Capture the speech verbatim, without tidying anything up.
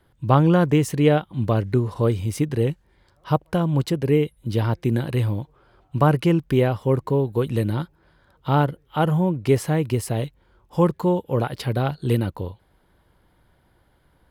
ᱵᱟᱝᱞᱟᱫᱮᱥ ᱨᱮᱭᱟᱜ ᱵᱟᱹᱨᱰᱩ ᱦᱚᱭ ᱦᱤᱸᱥᱤᱫ ᱨᱮ ᱦᱟᱯᱛᱟ ᱢᱩᱪᱟᱹᱫ ᱨᱮ ᱡᱟᱦᱟᱸ ᱛᱤᱱᱟᱹᱜ ᱨᱮᱦᱚᱸ ᱵᱟᱨᱜᱮᱞ ᱯᱮᱭᱟ ᱦᱚᱲᱠᱚ ᱜᱚᱡ ᱞᱮᱱᱟ ᱟᱨ ᱟᱨᱦᱚᱸ ᱜᱮᱥᱟᱭ ᱜᱮᱥᱟᱭ ᱦᱚᱲᱠᱚ ᱚᱲᱟᱜ ᱪᱷᱟᱰᱟ ᱞᱮᱱᱟᱠᱚ ᱾